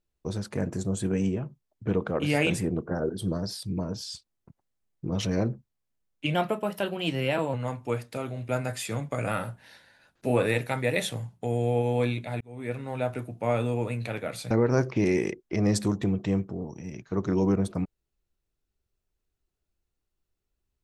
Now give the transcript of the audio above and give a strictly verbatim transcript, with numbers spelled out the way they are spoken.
cosas que antes no se veía, pero que ahora Y se está ahí, haciendo cada vez más, más, más real. ¿y no han propuesto alguna idea o no han puesto algún plan de acción para poder cambiar eso? ¿O el- al gobierno le ha preocupado La encargarse? verdad que en este último tiempo eh, creo que el gobierno está